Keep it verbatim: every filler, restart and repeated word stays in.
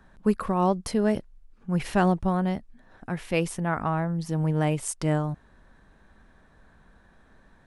We crawled to it, we fell upon it, our face in our arms, and we lay still.